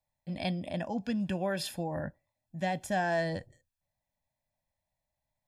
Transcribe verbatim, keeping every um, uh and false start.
and, and, and open doors for that, uh,